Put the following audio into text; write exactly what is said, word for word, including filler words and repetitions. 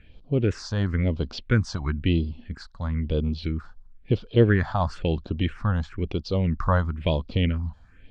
"What a saving of expense it would be," exclaimed Ben Zoof, "if every household could be furnished with its own private volcano!"